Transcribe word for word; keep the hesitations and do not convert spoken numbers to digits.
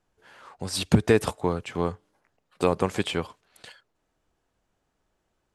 on se dit peut-être quoi, tu vois, dans, dans le futur.